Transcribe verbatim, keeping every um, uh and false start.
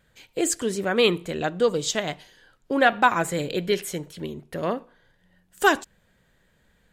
esclusivamente laddove c'è una base e del sentimento, faccio